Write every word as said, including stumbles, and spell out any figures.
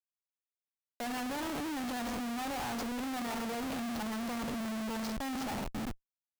به نظرم این مجسمه‌ها رو از روی مراحل امتحان در ایمان باستان ساختن.